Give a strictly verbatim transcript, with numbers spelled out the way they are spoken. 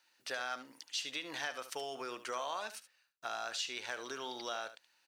Um, she didn't have a four-wheel drive. Uh, she had a little uh,